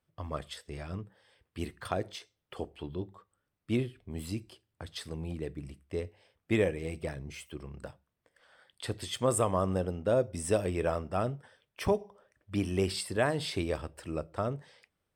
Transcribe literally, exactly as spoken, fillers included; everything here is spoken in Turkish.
amaçlayan birkaç topluluk bir müzik açılımı ile birlikte bir araya gelmiş durumda. Çatışma zamanlarında bizi ayırandan çok birleştiren şeyi hatırlatan